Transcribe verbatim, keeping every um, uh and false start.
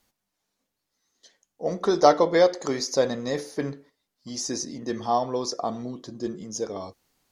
Onkel Dagobert grüßt seinen Neffen, hieß es in dem harmlos anmutenden Inserat.